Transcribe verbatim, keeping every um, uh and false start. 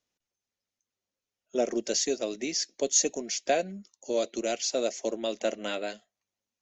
La rotació del disc pot ser constant o aturar-se de forma alternada.